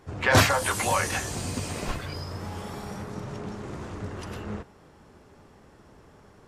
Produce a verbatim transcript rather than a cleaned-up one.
Gas trap deployed.